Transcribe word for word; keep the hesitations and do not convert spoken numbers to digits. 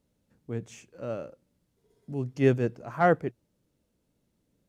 which uh, will give it a higher pitch